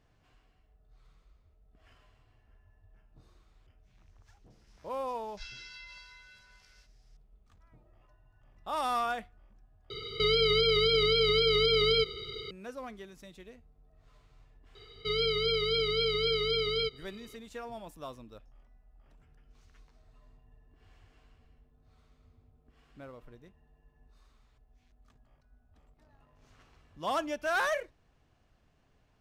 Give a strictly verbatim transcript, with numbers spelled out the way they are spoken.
Oh! Hi! Ne zaman geldin sen içeri? Güvenliğin seni içeri almaması lazımdı. Merhaba Freddy. Lan yeter!